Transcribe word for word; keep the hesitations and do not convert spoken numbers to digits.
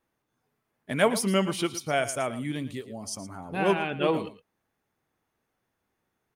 And there were some memberships passed out, and you didn't get one somehow. Nah, well, no.